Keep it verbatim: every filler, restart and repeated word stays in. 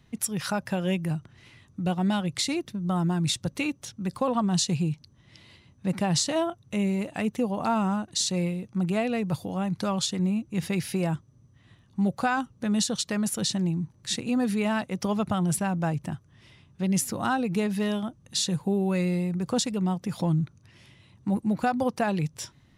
היא צריכה כרגע, ברמה הרגשית וברמה המשפטית, בכל רמה שהיא. וכאשר אה, הייתי רואה שמגיעה אליי בחורה עם תואר שני יפהפייה, מוקה במשך שתים עשרה שנים, כשהיא מביאה את רוב הפרנסה הביתה, ונשואה לגבר שהוא אה, בקושי גמר תיכון, מוקה ברוטלית,